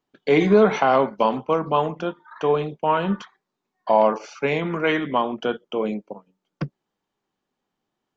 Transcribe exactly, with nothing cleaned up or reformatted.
Either have bumper-mounted towing point or frame rail mounted towing point.